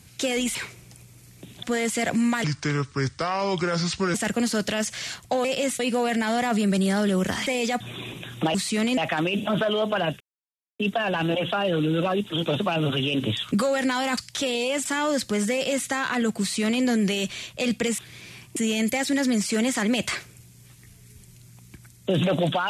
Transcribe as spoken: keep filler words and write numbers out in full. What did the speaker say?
¿Qué dice? Puede ser mal interpretado. Gracias por estar con nosotras. Hoy soy gobernadora. Bienvenida a W Radio. De ella, la Camila, un saludo para ti y para la mesa de W Radio y por supuesto para los oyentes. Gobernadora, ¿qué es sábado después de esta alocución en donde el presidente hace unas menciones al Meta? Pues preocupado.